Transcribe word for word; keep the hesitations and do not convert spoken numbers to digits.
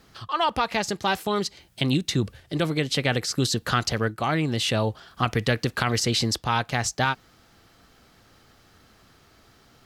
on all podcasting platforms and YouTube. And don't forget to check out exclusive content regarding the show on productive conversations podcast dot com.